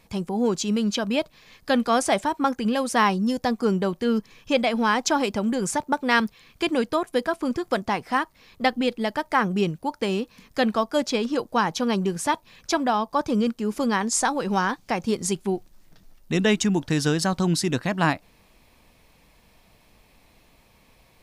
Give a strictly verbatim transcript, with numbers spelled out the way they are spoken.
Thành phố Hồ Chí Minh cho biết cần có giải pháp mang tính lâu dài như tăng cường đầu tư, hiện đại hóa cho hệ thống đường sắt Bắc Nam, kết nối tốt với các phương thức vận tải khác, đặc biệt là các cảng biển quốc tế, cần có cơ chế hiệu quả cho ngành đường sắt, trong đó có thể nghiên cứu phương án xã hội hóa, cải thiện dịch vụ. Đến đây chuyên mục Thế giới Giao thông xin được khép lại.